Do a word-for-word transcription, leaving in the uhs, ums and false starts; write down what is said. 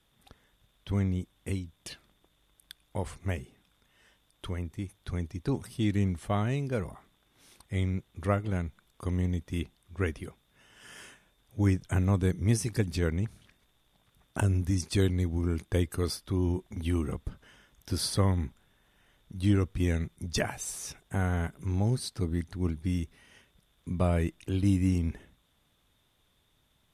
twenty-eighth of May twenty twenty-two here in Whaingaroa in Raglan Community Radio with another musical journey, and this journey will take us to Europe, to some European jazz. Uh, most of it will be by leading